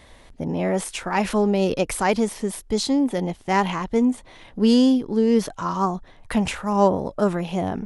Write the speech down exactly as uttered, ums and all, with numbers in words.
The merest trifle may excite his suspicions, and if that happens, we lose all control over him.